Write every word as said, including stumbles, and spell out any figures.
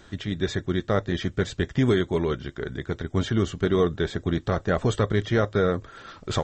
de securitate și perspectivă ecologică de către Consiliul Superior de Securitate a fost apreciată sau